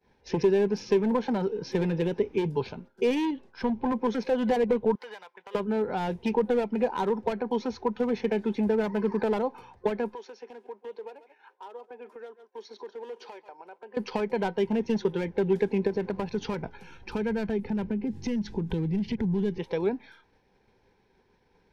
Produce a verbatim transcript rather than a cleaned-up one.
Six এর জায়গাতে seven বসান আর সেভেন এর জায়গাতে এইট বসান। এই সম্পূর্ণ প্রসেসটা যদি আরেকবার করতে যান আপনি, তাহলে আপনার কি করতে হবে, আপনাকে আরো কয়টা প্রসেস করতে হবে সেটা একটু চিন্তা করে আপনাকে টোটাল আরো কয়টা প্রসেস এখানে করতে হতে পারে। আরো আপনাকে টোটাল প্রসেস করতে হলো ছয়টা, মানে আপনাকে ছয়টা ডাটা এখানে চেঞ্জ করতে হবে, একটা দুইটা তিনটা চারটা পাঁচটা ছয়টা ছয়টা ডাটা এখানে আপনাকে চেঞ্জ করতে হবে। জিনিসটা একটু বোঝার চেষ্টা করেন।